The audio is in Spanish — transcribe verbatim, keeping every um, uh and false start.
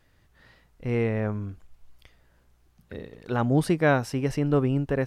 Eh, eh, la música sigue siendo bien interesante.